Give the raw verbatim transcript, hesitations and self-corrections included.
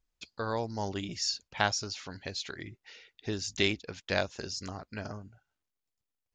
Earl Malise passes from history; his date of death is not known.